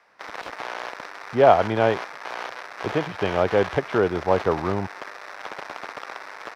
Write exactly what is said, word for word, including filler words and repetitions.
Yeah, I mean, I, it's interesting. Like, I'd picture it as like a room